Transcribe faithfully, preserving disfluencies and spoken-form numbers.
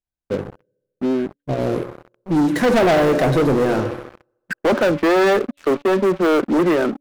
对，嗯，呃，你看下来感受怎么样？我感觉首先就是有点